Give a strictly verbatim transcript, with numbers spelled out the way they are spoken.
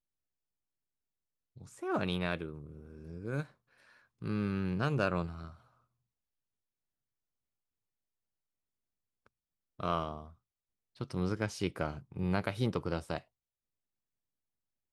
お世話になるうーん、なんだろうな。ああ、ちょっと難しいか。なんかヒントください。